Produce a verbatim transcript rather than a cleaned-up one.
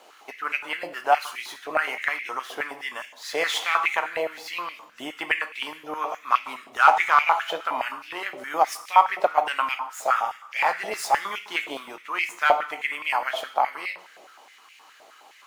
එතුණදී දෙදාස් විසිතුන එකයි දොළොස් වෙනි දින ශ්‍රේෂ්ඨාධිකරණයේ විසින් දී තිබෙන තීන්දුව මගින් ජාතික ආරක්ෂක මණ්ඩලයේ ව්‍යවස්ථාපිත පදනමක් සහ පැහැදිලි සංයුතියකින් යුතුව ස්ථාපිත කිරීමේ අවශ්‍යතාවය